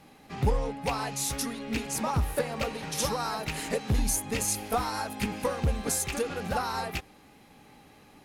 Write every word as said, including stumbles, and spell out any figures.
Worldwide Street meets My Family Drive. At least this five confirming we're still alive.